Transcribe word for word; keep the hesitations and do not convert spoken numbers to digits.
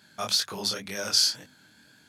obstacles, I guess.